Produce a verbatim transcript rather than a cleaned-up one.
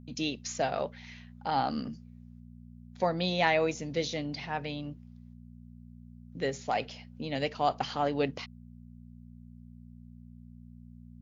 deep. So um, for me, I always envisioned having this, like, you know, they call it the Hollywood